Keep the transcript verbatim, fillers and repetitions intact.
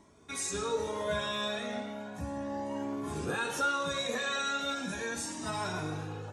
So right, that's all we have in this life.